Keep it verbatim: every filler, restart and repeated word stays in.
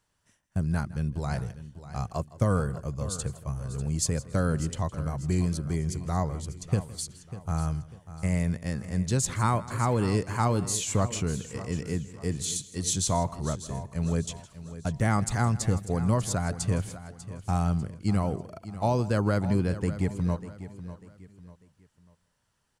have not been blighted. Uh, a third of those T I F funds, and when you say a third, you're talking about billions and billions of dollars of T I Fs, um, and and and just how how it is, how it's structured, it, it it's it's just all corrupted. In which a downtown T I F or North Side T I F, um, you know, all of their revenue that they get from